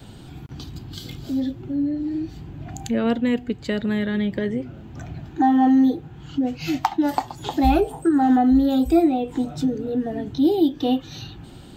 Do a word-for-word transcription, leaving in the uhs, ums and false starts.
ఎవరు నేర్పించారు నైరా నీకు అది? మా మమ్మీ. ఫ్రెండ్స్ మా మమ్మీ అయితే నేర్పించింది మనకి.